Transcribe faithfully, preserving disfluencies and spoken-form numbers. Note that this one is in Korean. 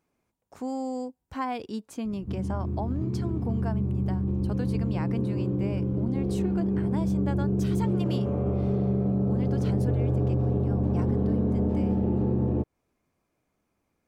구팔이칠님께서 엄청 공감입니다. 저도 지금 야근 중인데 오늘 출근 안 하신다던 차장님이 오늘도 잔소리를 듣겠군요. 야근도 힘든데.